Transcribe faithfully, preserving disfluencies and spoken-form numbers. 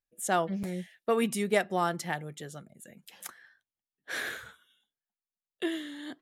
So, mm-hmm. but we do get blonde Ted, which is amazing.